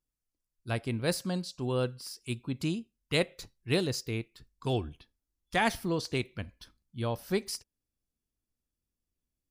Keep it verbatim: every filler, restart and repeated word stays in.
like investments towards equity, debt, real estate, gold. Cash flow statement. Your fixed